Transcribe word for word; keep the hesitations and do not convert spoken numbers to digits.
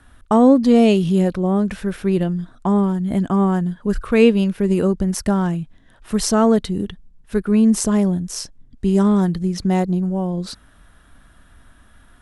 All day he had longed for freedom, on and on, with craving for the open sky, for solitude, for green silence, beyond these maddening walls.